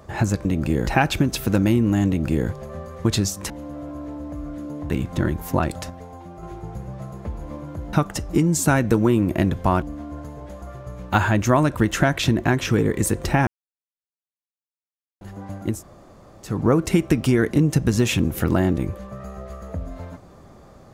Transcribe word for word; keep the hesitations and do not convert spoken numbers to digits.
has a landing gear. Attachments for the main landing gear, which is during flight. Tucked inside the wing and body, a hydraulic retraction actuator is attached to rotate the gear into position for landing.